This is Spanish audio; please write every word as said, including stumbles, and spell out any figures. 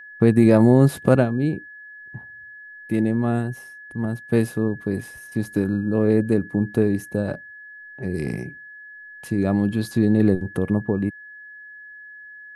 Pues digamos, para mí tiene más, más peso, pues si usted lo ve desde el punto de vista, eh, si digamos yo estoy en el entorno político,